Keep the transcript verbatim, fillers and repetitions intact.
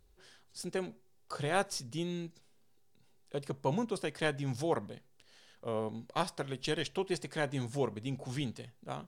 Suntem creați din... Adică pământul ăsta e creat din vorbe. Astrele cerești, totul este creat din vorbe, din cuvinte. Da?